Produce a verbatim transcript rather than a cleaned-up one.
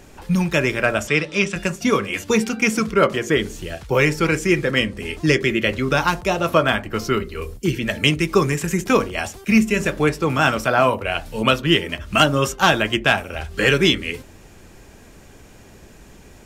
Nunca dejará de hacer esas canciones, puesto que es su propia esencia. Por eso recientemente le pedirá ayuda a cada fanático suyo. Y finalmente con esas historias, Cristian se ha puesto manos a la obra, o más bien, manos a la guitarra. Pero dime,